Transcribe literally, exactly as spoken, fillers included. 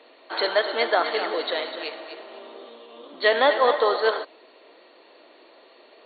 जन्नत में दाखिल हो जाएंगे। जन्नत और दोज़ख